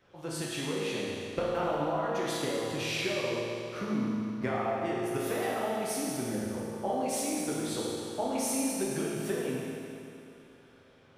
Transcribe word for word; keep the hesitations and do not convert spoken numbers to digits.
of the situation, but on a larger scale to show who God is. The fan only sees the miracle, only sees the result, only sees the good thing